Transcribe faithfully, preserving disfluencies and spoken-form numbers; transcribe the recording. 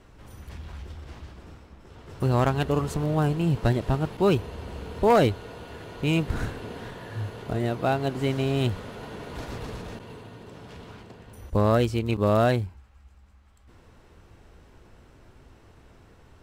Wih, orangnya turun semua ini, banyak banget boy. Boy, ini banyak banget sini. Boy, sini boy.